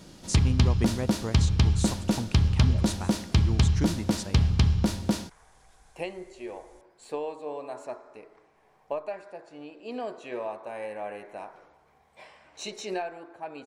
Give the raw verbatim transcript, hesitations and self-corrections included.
Singing Robin Redbreast or Soft Honking Canvasback for yours truly this A M. 天地を創造なさって私たちに命を与えられた父なる神